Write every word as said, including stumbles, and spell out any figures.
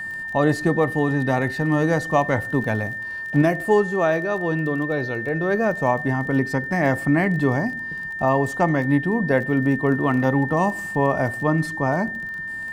और इसके ऊपर फोर्स इस डायरेक्शन में होगा, इसको आप एफ टू कह लें। नेट फोर्स जो आएगा वो इन दोनों का रिजल्टेंट होएगा, तो आप यहाँ पे लिख सकते हैं एफ नेट जो है आ, उसका magnitude that will be equal to under root of F one square